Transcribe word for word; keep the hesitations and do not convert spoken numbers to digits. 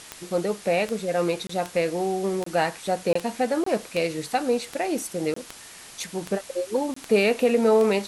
Quando eu pego, geralmente eu já pego um lugar que já tenha café da manhã, porque é justamente para isso, entendeu? Tipo, para eu ter aquele meu momento